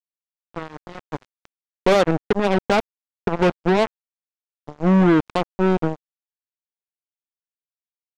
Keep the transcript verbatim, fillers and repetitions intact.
Voilà, donc première étape, sur votre voie, vous passez